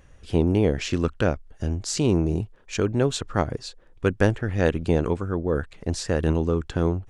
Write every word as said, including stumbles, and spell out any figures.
came near, she looked up, and, seeing me, showed no surprise, but bent her head again over her work and said in a low tone,